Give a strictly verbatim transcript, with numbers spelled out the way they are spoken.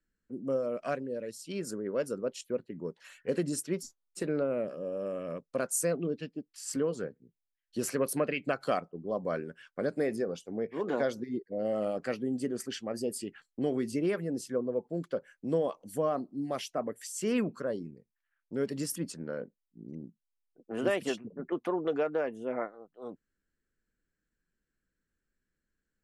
армия России завоевать за двадцать четвёртый год. Это действительно процент, ну, это, это слезы. Если вот смотреть на карту глобально, понятное дело, что мы ну, да. каждый, каждую неделю слышим о взятии новой деревни, населенного пункта, но в масштабах всей Украины, ну, это действительно... Знаете, тут трудно гадать за...